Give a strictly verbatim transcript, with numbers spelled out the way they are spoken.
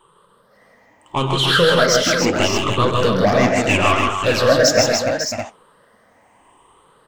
On this show, I speak with you about the life and life as well as life.